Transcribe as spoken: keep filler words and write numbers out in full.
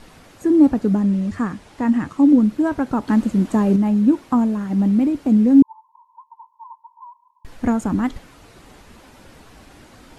ซึ่งในปัจจุบันนี้ค่ะการหาข้อมูลเพื่อประกอบการตัดสินใจในยุคออนไลน์มันไม่ได้เป็นเรื่องเราสามารถ